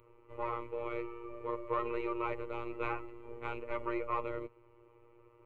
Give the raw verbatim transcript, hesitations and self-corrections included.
Farm Boy were firmly united on that and every other